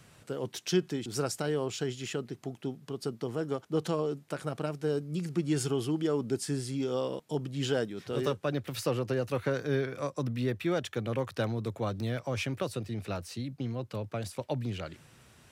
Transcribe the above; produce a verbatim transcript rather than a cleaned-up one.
te odczyty wzrastają o sześć dziesiątych punktu procentowego, no to tak naprawdę nikt by nie zrozumiał decyzji o obniżeniu. To no to je... panie profesorze, to ja trochę y, odbiję piłeczkę. No rok temu dokładnie osiem procent inflacji, mimo to państwo obniżali.